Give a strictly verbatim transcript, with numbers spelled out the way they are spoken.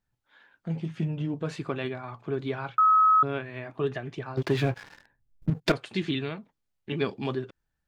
Anche il film di Upa si collega a quello di Ark e a quello di Anti-Alter, cioè tra tutti i film, il mio modo